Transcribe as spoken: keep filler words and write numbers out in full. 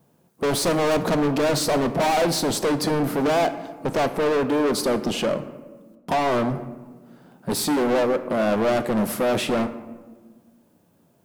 We have several upcoming guests on the pod, so stay tuned for that. Without further ado, let's start the show. Harm, I see you're uh, rocking a fresh young